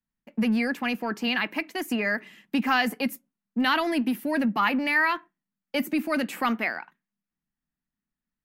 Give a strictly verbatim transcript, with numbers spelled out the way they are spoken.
the year twenty fourteen. I picked this year because it's not only before the Biden era, it's before the Trump era.